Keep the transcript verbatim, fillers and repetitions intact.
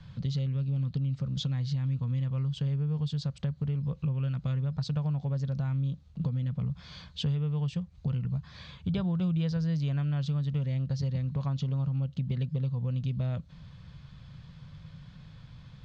অতি চাইলবা কিবা নতুন ইনফৰমেশ্যন আহিছে আমি গমেই নাপালোঁ সো সেইভাবে কৈছোঁ সাবস্ক্ৰাইব কৰি ল'বলৈ নাপাহৰিবা পাছত আকৌ নকবা যে দাদা আমি গমেই নাপালোঁ সো সেইভাবে কৈছোঁ কৰি ল'বা এতিয়া বহুতে সুধি আছে যে জিএনএম নাৰ্ছিঙৰ যিটো ৰেংক আছে ৰেংকটো কাউন্সেলিঙৰ সময়ত কি বেলেগ বেলেগ হ'ব নেকি বা